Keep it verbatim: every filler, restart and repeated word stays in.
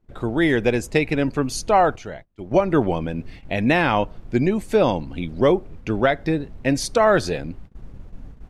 career that has taken him from Star Trek to Wonder Woman, and now the new film he wrote, directed, and stars in,